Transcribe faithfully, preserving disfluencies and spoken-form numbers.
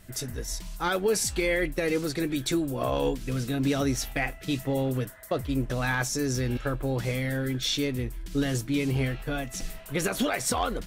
to this. I was scared that it was gonna be too woke. There was gonna be all these fat people with fucking glasses and purple hair and shit and lesbian haircuts, because that's what I saw in the